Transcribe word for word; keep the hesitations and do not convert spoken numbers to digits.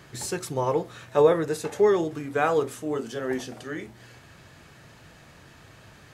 six model. However, this tutorial will be valid for the Generation three